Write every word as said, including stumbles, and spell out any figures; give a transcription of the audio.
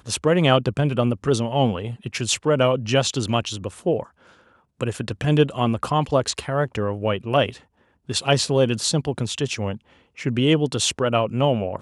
the spreading out depended on the prism only, it should spread out just as much as before. But if it depended on the complex character of white light, this isolated simple constituent should be able to spread out no more,